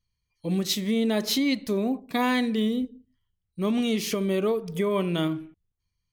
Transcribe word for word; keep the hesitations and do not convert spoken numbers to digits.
omu kibiina kyaitu kandi n'omu ishomero ryona.